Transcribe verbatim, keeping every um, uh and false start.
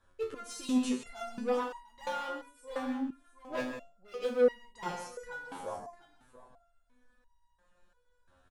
People seem to come right down from, from wherever it does come from.